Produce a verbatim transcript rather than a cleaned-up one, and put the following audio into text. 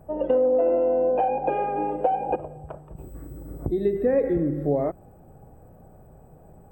Il était une fois